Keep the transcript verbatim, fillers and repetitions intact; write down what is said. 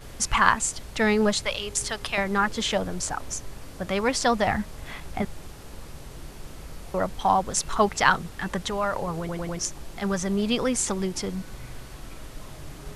passed, during which the apes took care not to show themselves, but they were still there, and a paw was poked out at the door or windows, and was immediately saluted